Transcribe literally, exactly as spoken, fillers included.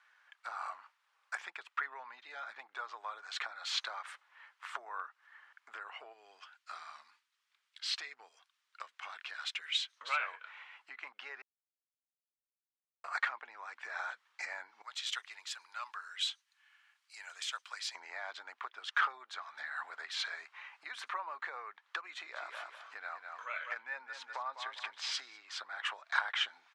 Um, I think it's Pre-Roll Media, I think does a lot of this kind of stuff for their whole um, stable of podcasters. Right. So you can get a company like that, and once you start getting some numbers, you know, they start placing the ads, and they put those codes on there where they say, use the promo code W T F, you know, you know? Right. And then the, then sponsors, the sponsors can see some actual action